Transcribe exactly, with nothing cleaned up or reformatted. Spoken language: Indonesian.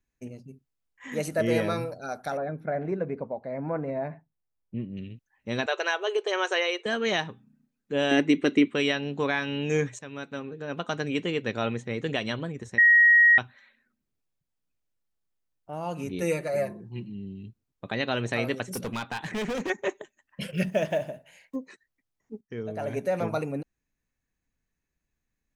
Iya sih. Iya sih, tapi emang Iya. eh, kalau yang friendly lebih ke Pokemon ya. Mm-mm. Ya nggak tahu kenapa gitu ya mas saya itu apa ya ke tipe-tipe yang kurang ngeh sama tem- apa konten gitu gitu. Kalau misalnya itu nggak nyaman gitu saya. Oh gitu ya Kak Gitu. ya. Mm-mm. Makanya kalau misalnya Kalau itu gitu pasti tutup mata. Kalau Coba gitu emang tuh. paling bener